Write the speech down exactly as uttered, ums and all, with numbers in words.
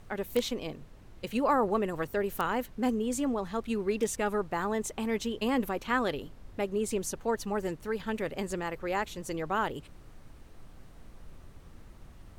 are deficient in. If you are a woman over thirty-five, magnesium will help you rediscover balance, energy, and vitality. Magnesium supports more than three hundred enzymatic reactions in your body